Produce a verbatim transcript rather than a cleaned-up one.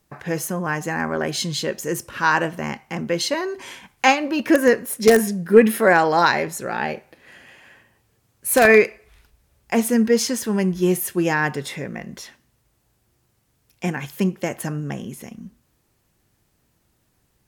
personal lives and our relationships as part of that ambition, and because it's just good for our lives, right? So as ambitious women, yes, we are determined. And I think that's amazing.